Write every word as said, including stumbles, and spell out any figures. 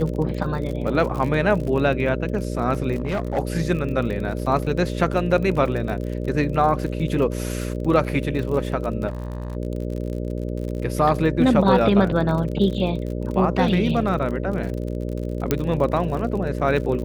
खूब समझ रहे हैं। मतलब हमें ना बोला गया था कि सांस लेनी है, ऑक्सीजन अंदर लेना है, सांस लेते शक अंदर नहीं भर लेना है, जैसे नाक से खींच लो, पूरा खींच लिया पूरा शक अंदर, कि सांस लेते शक हो जाता है। मत बनाओ, ठीक है? बातें नहीं बना रहा बेटा मैं, अभी तुम्हें बताऊंगा ना तुम्हारे सारे पोल